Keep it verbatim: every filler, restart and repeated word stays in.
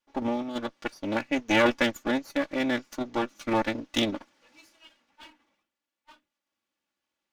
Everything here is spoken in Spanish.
como uno de los personajes de alta influencia en el fútbol florentino.